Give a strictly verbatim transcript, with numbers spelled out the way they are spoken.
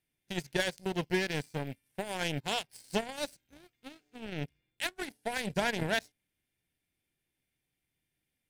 These guys a little bit is some fine hot sauce. Mm-mm-mm. Every fine dining restaurant